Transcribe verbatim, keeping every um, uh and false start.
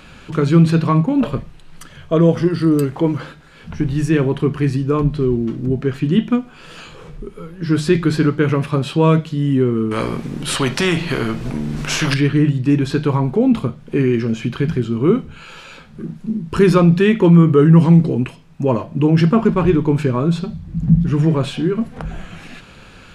À l'occasion de cette rencontre, alors je, je, comme je disais à votre présidente ou, ou au Père Philippe, je sais que c'est le Père Jean-François qui euh, souhaitait euh, suggérer l'idée de cette rencontre, et j'en suis très très heureux, présentée comme ben, une rencontre. Voilà, donc je n'ai pas préparé de conférence, je vous rassure.